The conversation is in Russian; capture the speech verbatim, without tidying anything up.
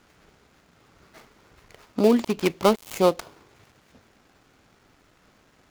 мультики про счет